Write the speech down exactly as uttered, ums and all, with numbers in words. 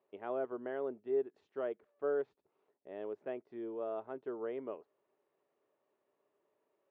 However, Maryland did strike first, and it was thanks to uh, Hunter Ramos.